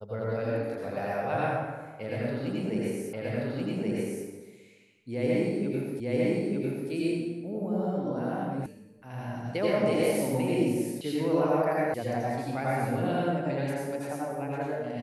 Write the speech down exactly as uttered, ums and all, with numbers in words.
Agora eu fui trabalhar lá, era tudo em inglês, era tudo em inglês. E aí eu e aí eu fiquei um ano lá, mas até o décimo mês, chegou lá o cara já tá aqui quase um ano, é melhor você começar a falar,